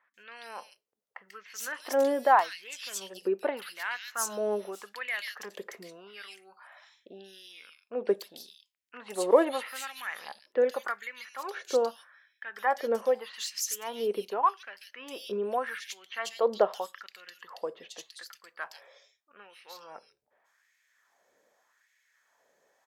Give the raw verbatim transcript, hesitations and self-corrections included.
Ну, как бы, с одной стороны, да, дети, они как бы и проявляться могут, и более открыты к миру, и, ну, такие. Ну, типа, вроде бы все нормально. Только проблема в том, что когда ты находишься в состоянии ребенка, ты не можешь получать тот доход, который ты хочешь. То есть это какой-то, ну, условно...